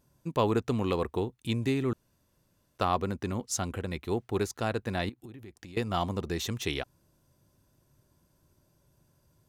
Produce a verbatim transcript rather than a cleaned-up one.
പൗരത്വമുള്ളവർക്കോ ഇന്ത്യയിലുള്ള സ്ഥാപനത്തിനോ സംഘടനയ്ക്കോ പുരസ്കാരത്തിനായി ഒരു വ്യക്തിയെ നാമനിർദ്ദേശം ചെയ്യാം.